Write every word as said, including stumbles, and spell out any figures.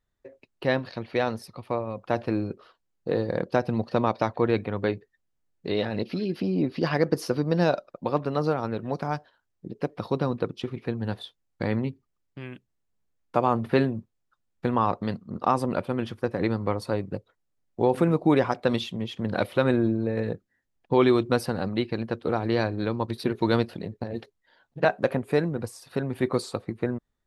كام خلفية عن الثقافة بتاعت ال... آه، بتاعت المجتمع بتاع كوريا الجنوبية. يعني في في في حاجات بتستفيد منها بغض النظر عن المتعة اللي انت بتاخدها وانت بتشوف الفيلم نفسه. فاهمني؟ مم. طبعا فيلم فيلم ع- من من اعظم الافلام اللي شفتها تقريبا باراسايت ده. وهو فيلم كوري حتى، مش مش من افلام ال- هوليوود مثلا امريكا اللي انت بتقول عليها اللي هم بيصرفوا جامد في الانتاج. لا، ده كان فيلم، بس فيلم فيه قصة، في فيلم